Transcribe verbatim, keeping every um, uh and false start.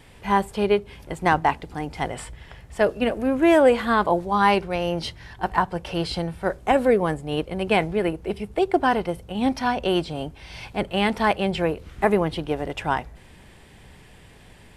incapacitated, is now back to playing tennis. So, you know, we really have a wide range of application for everyone's need. And again, really, if you think about it as anti-aging and anti-injury, everyone should give it a try.